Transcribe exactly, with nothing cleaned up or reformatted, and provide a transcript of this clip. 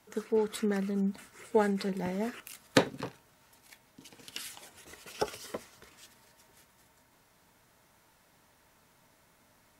the Watermelon Wonder layer.